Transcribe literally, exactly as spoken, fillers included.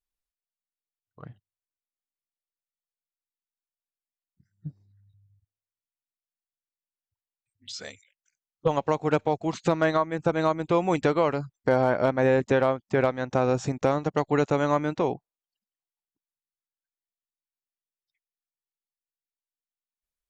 Ouais. Sim. Então a procura para o curso também, aumenta, também aumentou muito agora. A, a média de ter, au- ter aumentado assim tanto, a procura também aumentou.